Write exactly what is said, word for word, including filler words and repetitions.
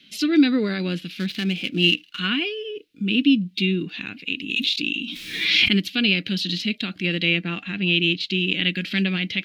still remember where I was the first time it hit me. I maybe do have A D H D. And it's funny, I posted a TikTok the other day about having A D H D, and a good friend of mine texted